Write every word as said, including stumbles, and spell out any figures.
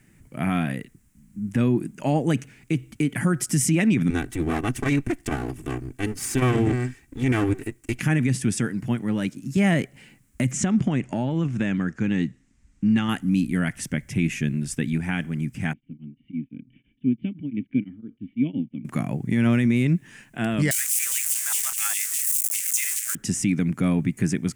uh, though all like it, it hurts to see any of them not do well. That's why you picked all of them. And so, mm-hmm. you know, it, it kind of gets to a certain point where like, yeah, at some point, all of them are going to not meet your expectations that you had when you capped them on the season. So at some point, it's going to hurt to see all of them go. You know what I mean? Um, yeah. I feel like Formaldehyde, it, it didn't hurt to see them go because it was